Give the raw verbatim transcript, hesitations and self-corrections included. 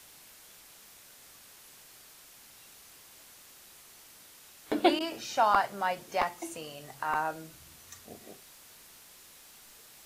We shot my death scene. Um,